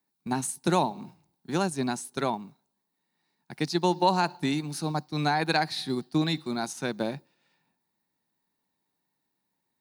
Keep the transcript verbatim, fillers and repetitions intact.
na strom. Vylezie na strom. A keďže bol bohatý, musel mať tú najdrahšiu tuniku na sebe.